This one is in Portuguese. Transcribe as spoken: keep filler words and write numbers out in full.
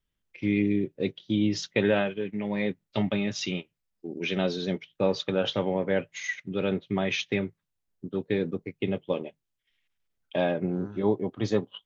que aqui se calhar não é tão bem assim. Os ginásios em Portugal se calhar estavam abertos durante mais tempo do que, do que aqui na Polónia. Um, Ah, eu, eu, por exemplo,